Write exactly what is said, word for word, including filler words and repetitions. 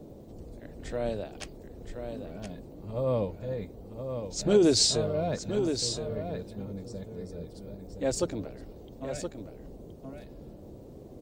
There, try that. Try that. Right. Oh, hey. Oh. Smooth as silk. Right. Smooth as silk. Right. It's moving exactly as I expected. Yeah, it's looking better. Yeah, it's looking better.